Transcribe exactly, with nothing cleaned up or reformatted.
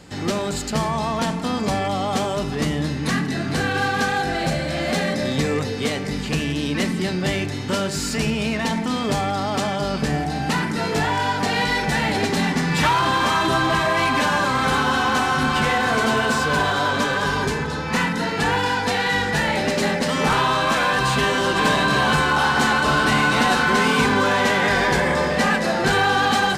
Rose tall at the Love-In. You'll get keen if you make the scene at the Love-In. At the Love-In, baby. Jump on the merry-go-round, carousel. At the Love-In, baby. Flower children are happening everywhere. At the